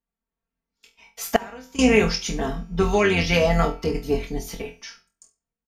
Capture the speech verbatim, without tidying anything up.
Starost in revščina, dovolj je že ena od teh dveh nesreč.